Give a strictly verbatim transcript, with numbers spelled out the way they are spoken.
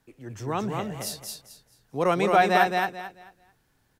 your drum heads. What do I mean by that?